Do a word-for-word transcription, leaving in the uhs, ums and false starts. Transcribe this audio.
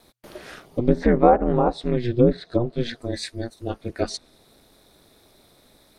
Observar um máximo de dois campos de conhecimento na aplicação.